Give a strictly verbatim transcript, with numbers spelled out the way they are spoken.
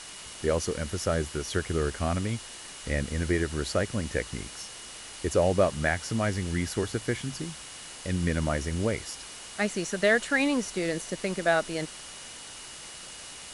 They also emphasize the circular economy and innovative recycling techniques. It's all about maximizing resource efficiency and minimizing waste. I see. So they're training students to think about the